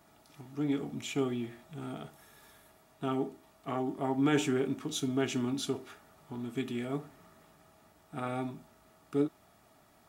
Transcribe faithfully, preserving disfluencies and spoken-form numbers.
I'll bring it up and show you. Uh, now I'll, I'll measure it and put some measurements up on the video, um, but